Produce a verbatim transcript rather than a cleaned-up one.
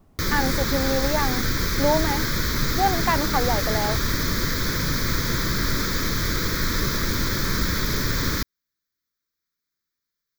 อ่านหนังสือพิมพ์นี้หรือยังรู้ไหมเรื่องมันกลายเป็นข่าวใหญ่ไปแล้ว